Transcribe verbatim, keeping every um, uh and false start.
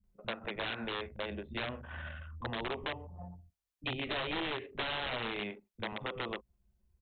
bastante grande esta ilusión como grupo. Y de ahí está, eh, de nosotros